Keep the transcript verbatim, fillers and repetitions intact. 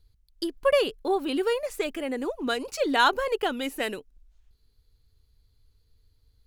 ఇప్పుడే ఓ విలువైన సేకరణను మంచి లాభానికి అమ్మేశాను.